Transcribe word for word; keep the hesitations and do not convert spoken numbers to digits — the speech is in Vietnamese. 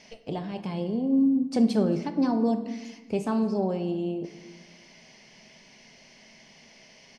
là hai cái chân trời khác nhau luôn. Thế xong rồi